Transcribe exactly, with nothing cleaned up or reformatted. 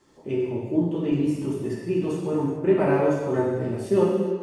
El conjunto de ilícitos descritos fueron preparados con antelación